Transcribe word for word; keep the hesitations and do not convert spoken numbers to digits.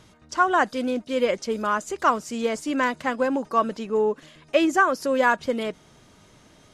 ခြောက်လတင်းတင်းပြည့်တဲ့အချိန်မှာစစ်ကောင်စီရဲ့စီမံခန့်ခွဲမှုကော်မတီကိုအိမ်စောင့်အစိုးရအဖြစ်နဲ့